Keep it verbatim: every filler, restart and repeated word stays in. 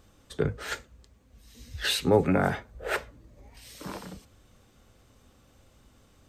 So, smoke now.